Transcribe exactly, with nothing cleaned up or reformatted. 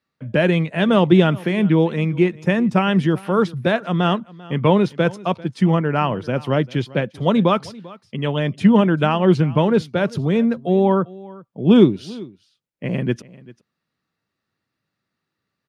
betting M L B on FanDuel and get ten times your first bet amount in bonus bets up to two hundred dollars. That's right. Just bet twenty bucks and you'll land two hundred dollars in bonus bets, win or lose. And it's